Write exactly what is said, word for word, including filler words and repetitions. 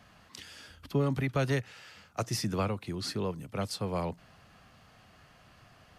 V tvojom prípade, a ty si dva roky usilovne pracoval,